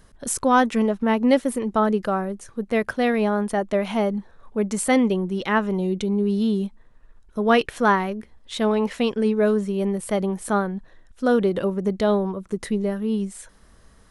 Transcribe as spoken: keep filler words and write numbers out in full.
A squadron of magnificent bodyguards, with their clarions at their head, were descending the Avenue de Neuilly. The white flag, showing faintly rosy in the setting sun, floated over the dome of the Tuileries.